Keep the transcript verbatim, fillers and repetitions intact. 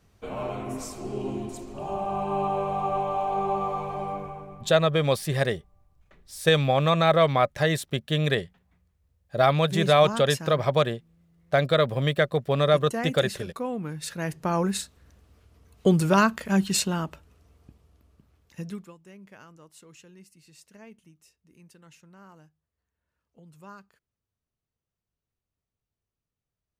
ପଞ୍ଚାନବେ ମସିହାରେ ସେ ମନନାର ମାଥାଇ ସ୍ପିକିଂରେ ରାମଜୀ ରାଓ ଚରିତ୍ର ଭାବରେ ତାଙ୍କର ଭୂମିକାକୁ ପୁନରାବୃତ୍ତି କରିଥିଲେ। Ontwaak uit je slaap. Het doet wel denken aan dat socialistische strijdlied, de Internationale. Ontwaak.